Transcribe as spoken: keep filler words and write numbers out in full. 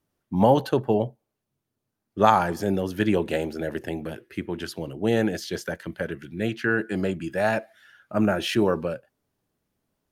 multiple lives in those video games and everything, but people just want to win. It's just that competitive nature. It may be that. I'm not sure, but